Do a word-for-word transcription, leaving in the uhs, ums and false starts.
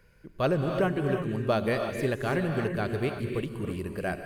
பல நூற்றாண்டுகளுக்கு முன்பாக சில காரணங்களுக்காகவே இப்படி கூறியிருக்கிறார்.